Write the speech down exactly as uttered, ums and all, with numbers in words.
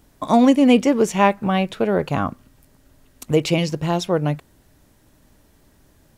Only thing they did was hack my Twitter account. They changed the password and I